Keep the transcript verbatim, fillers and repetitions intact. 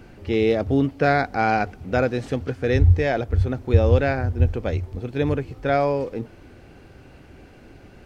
que apunta a dar atención preferente a las personas cuidadoras de nuestro país. Nosotros tenemos registrado en